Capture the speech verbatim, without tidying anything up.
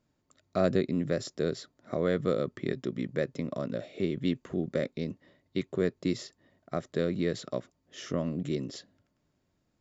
Other investors however appear to be betting on A heavy pullback in equities after years of strong gains